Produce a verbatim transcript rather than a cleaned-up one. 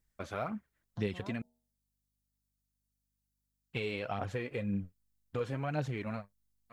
pasada. De hecho, Ajá. tiene eh, hace en dos semanas se vieron